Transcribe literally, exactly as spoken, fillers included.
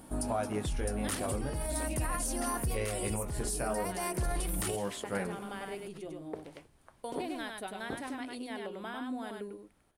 by the Australian government uh, in order to sell more Australian.